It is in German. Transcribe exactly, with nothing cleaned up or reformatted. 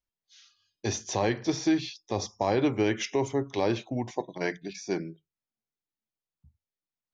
Es zeigte sich, dass beide Wirkstoffe gleich gut verträglich sind.